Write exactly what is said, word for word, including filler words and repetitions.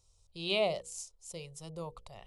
Yes, said the doctor.